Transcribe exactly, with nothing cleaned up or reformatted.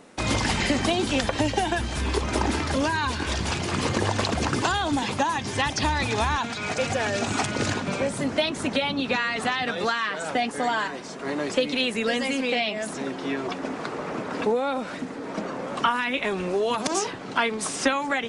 Thank you. Wow. Oh, my God. Does that tire you out? It does. Listen, thanks again, you guys. I had a blast. Nice thanks a lot. Nice. Very nice. Take it easy, Lindsay. Nice thanks. Thank you. Whoa. I am whooped. I'm so ready.